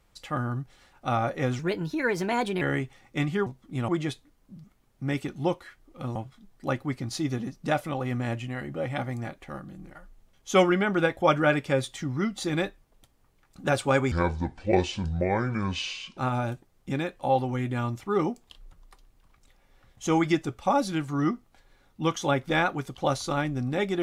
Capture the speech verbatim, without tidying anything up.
term uh, is written here as imaginary, and here, you know, we just make it look uh, like we can see that it's definitely imaginary by having that term in there. So remember that quadratic has two roots in it. That's why we have the plus and minus uh, in it all the way down through. So we get the positive root, looks like that with the plus sign. The negative